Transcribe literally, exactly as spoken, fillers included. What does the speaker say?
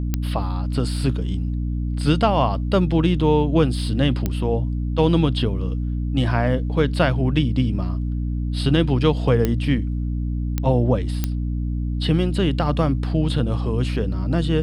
法这四个音。直到啊，邓布利多问史内普说：“都那么久了，你还会在乎莉莉吗？”史内普就回了一句 ：“Always。”前面这一大段铺陈的和弦啊，那些